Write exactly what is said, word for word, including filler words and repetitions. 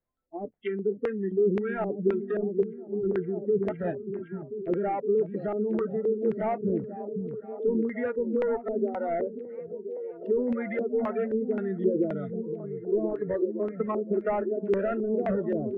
आप केंद्र पे मिले हुए आप बोलते हैं मजदूर के साथ है। अगर आप लोग किसानों मजदूरों के साथ हैं तो मीडिया को क्यों रोका जा रहा है, क्यों मीडिया को आगे नहीं जाने दिया जा रहा? तो आज वर्तमान सरकार का चेहरा नंगा हो गया।